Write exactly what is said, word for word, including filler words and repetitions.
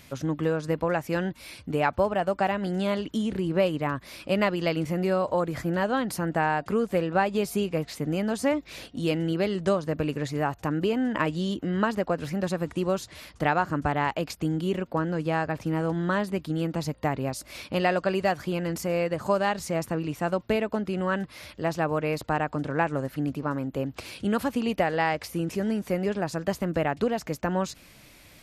los núcleos de población de Apóbrado, Caramiñal y Ribeira. En Ávila, el incendio originado en Santa Cruz del Valle sigue extendiéndose y en nivel dos de peligrosidad. También allí más de cuatrocientos efectivos trabajan para extinguir cuando ya ha calcinado más de quinientas hectáreas. En la localidad jienense de Jódar se ha estabilizado, pero continúan las labores para controlarlo definitivamente. Y no facilita la extinción de incendios las altas temperaturas que estamos